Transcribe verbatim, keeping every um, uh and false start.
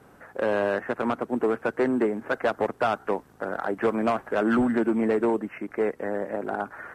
Eh, si è fermata appunto questa tendenza che ha portato eh, ai giorni nostri, al luglio duemiladodici, che eh, è la,